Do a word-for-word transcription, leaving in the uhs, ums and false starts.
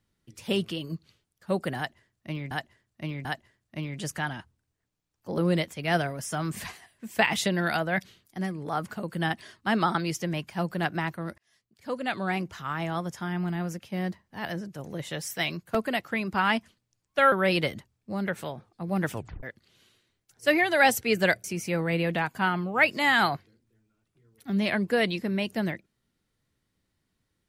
taking coconut and you're not and you're not and you're just kind of gluing it together with some f- fashion or other. And I love coconut. My mom used to make coconut macar- coconut meringue pie all the time when I was a kid. That is a delicious thing. Coconut cream pie, third rated. Wonderful. A wonderful dessert. So here are the recipes that are C C O radio dot com right now. And they are good. You can make them. They're